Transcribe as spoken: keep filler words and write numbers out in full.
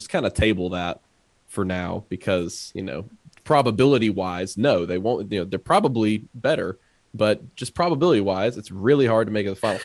kind of table that for now because, you know, probability wise, no, they won't, you know, they're probably better, but just probability wise, it's really hard to make it the final